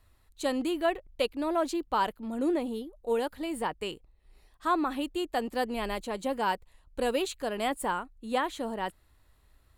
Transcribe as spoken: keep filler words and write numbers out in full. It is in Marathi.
चंदीगड टेक्नॉलॉजी पार्क म्हणूनही ओळखले जाते, हा माहिती तंत्रज्ञानाच्या जगात प्रवेश करण्याचा या शहराचा